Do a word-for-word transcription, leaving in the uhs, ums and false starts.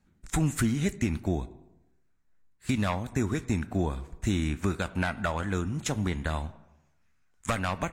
phung phí hết tiền của. Khi nó tiêu hết tiền của thì vừa gặp nạn đói lớn trong miền đó, và nó bắt